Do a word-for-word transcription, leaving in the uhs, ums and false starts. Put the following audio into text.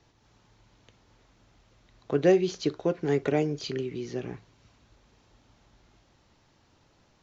куда ввести код на экране телевизора